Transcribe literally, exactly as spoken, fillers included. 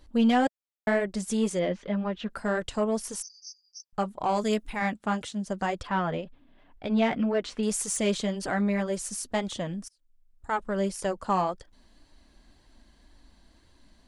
We know there are diseases in which occur total cessation of all the apparent functions of vitality, and yet in which these cessations are merely suspensions, properly so called.